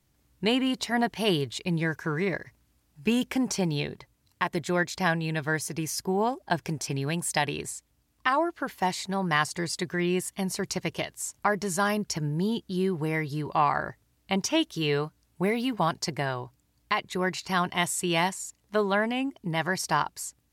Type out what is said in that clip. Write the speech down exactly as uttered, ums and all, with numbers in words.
Maybe turn a page in your career. Be continued at the Georgetown University School of Continuing Studies. Our professional master's degrees and certificates are designed to meet you where you are and take you where you want to go. At Georgetown S C S, the learning never stops.